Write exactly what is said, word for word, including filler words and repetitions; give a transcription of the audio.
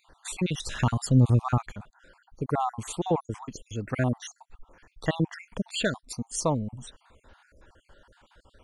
finished house in the Vivaka, the ground floor of which was a dram shop, came triple shouts and songs.